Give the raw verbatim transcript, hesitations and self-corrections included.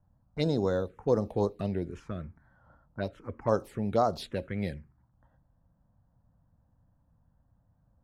anywhere, quote unquote, under the sun. That's apart from God stepping in.